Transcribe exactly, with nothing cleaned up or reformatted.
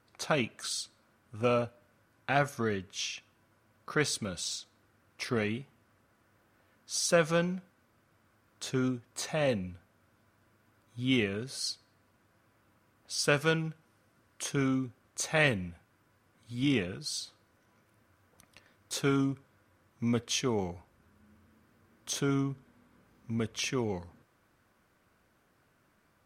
takes the average Christmas tree seven to ten years, seven to ten years to mature, to mature.